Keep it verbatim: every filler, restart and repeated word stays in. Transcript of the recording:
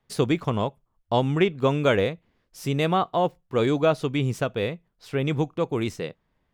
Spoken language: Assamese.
ছবিখনক অমৃত গংগাৰে চিনেমা অৱ প্ৰয়োগা ছবি হিচাপে শ্ৰেণীভুক্ত কৰিছে।